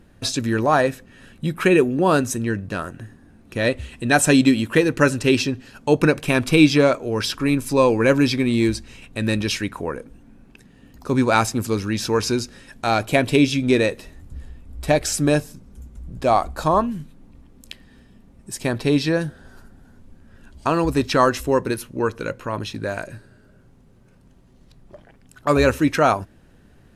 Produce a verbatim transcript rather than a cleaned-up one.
rest of your life. You create it once and you're done. Okay, and that's how you do it. You create the presentation, open up Camtasia or ScreenFlow or whatever it is you're going to use, and then just record it. A couple people asking for those resources. Uh, Camtasia you can get at techsmith dot com. It's Camtasia. I don't know what they charge for it, but it's worth it. I promise you that. Oh, they got a free trial.